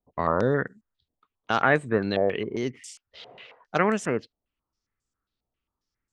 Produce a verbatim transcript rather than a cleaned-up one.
Art? I I've been there. I it's I don't wanna say it's